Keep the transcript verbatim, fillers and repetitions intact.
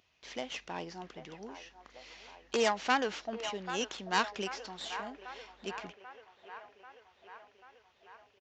flèche, par exemple à du rouge. Et enfin le front pionnier qui marque l'extension des cultures.